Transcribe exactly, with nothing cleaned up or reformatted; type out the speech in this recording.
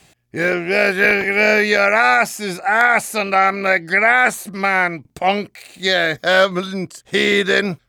Your ass is ass and I'm the grass man, punk, you helmet heathen.